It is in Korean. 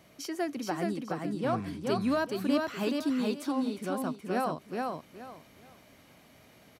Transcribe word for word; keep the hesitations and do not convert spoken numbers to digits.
시설들이, 시설들이 많이 있거든요. 음. 이제 유아풀의 바이킹이 처음 들어섰고요.